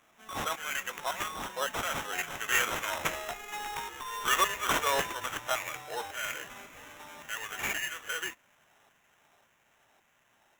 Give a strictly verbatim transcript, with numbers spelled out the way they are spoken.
assembling components or accessories to be installed. Remove the stove from its pellet or padding, and with a sheet of heavy